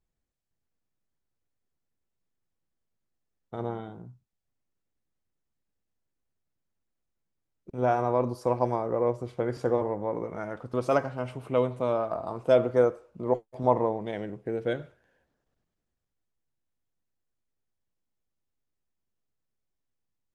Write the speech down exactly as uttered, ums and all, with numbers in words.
انا لا، انا برضو الصراحه ما جربتش، فنفسي اجرب برضه. انا كنت بسالك عشان اشوف لو انت عملتها قبل كده، نروح مره ونعمل وكده، فاهم؟